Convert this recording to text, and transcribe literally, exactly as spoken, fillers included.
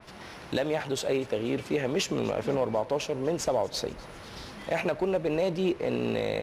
لم يحدث اي تغيير فيها، مش من ألفين وأربعتاشر، من سبعة وتسعين. احنا كنا بالنادي ان